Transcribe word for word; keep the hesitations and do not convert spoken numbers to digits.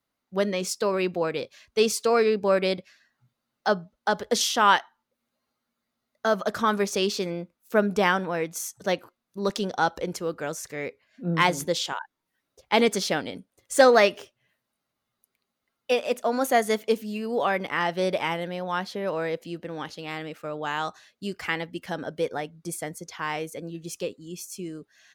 when they storyboard it. They storyboarded a, a, a shot of a conversation from downwards, like looking up into a girl's skirt mm-hmm. as the shot. And it's a shonen. So like it, it's almost as if if you are an avid anime watcher, or if you've been watching anime for a while, you kind of become a bit like desensitized and you just get used to